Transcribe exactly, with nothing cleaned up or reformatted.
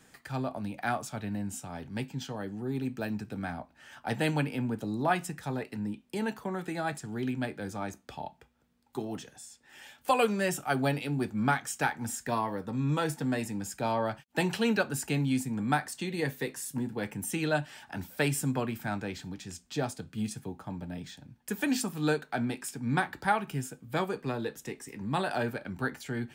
colour on the outside and inside, making sure I really blended them out. I then went in with a lighter colour in the inner corner of the eye to really make those eyes pop. Gorgeous. Following this, I went in with MAC Stack Mascara, the most amazing mascara, then cleaned up the skin using the MAC Studio Fix Smooth Wear Concealer and Face and Body Foundation, which is just a beautiful combination. To finish off the look, I mixed MAC Powder Kiss Velvet Blur lipsticks in Mullet Over and Brick Through